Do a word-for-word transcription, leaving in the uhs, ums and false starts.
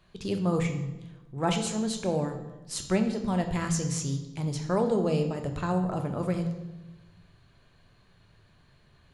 of motion, rushes from a store, springs upon a passing seat, and is hurled away by the power of an overhead